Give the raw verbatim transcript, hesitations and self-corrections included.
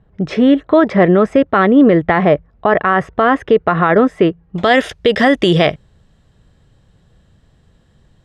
झील को झरनों से पानी मिलता है और आसपास के पहाड़ों से बर्फ पिघलती है।